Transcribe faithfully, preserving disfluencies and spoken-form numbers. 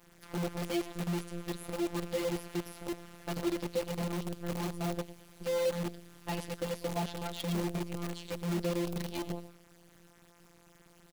Здесь вместе с персоном отдаю спецу. Подходит итоги дорожных работ сада. Делает. А если колесо ваше машины убедило очередную дорожную яму?